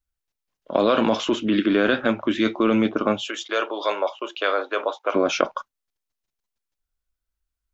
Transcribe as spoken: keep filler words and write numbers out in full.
Алар махсус билгеләре һәм күзгә күренми торган сүсләр булган махсус кәгазьдә бастырылачак.